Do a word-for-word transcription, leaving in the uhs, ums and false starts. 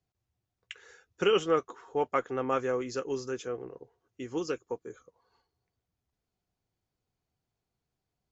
Próżno chłopak namawiał i za uzdę ciągnął, i wózek popychał.